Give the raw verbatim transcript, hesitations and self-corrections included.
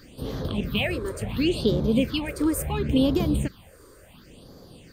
I'd very much appreciate it if you were to escort me again.